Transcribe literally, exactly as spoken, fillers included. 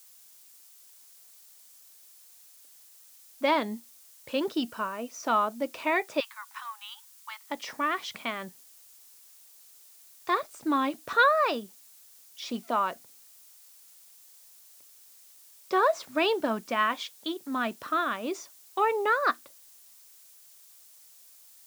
Then Pinkie Pie saw the caretaker pony with a trash can. "That's my pie," she thought. "Does Rainbow Dash eat my pies or not?"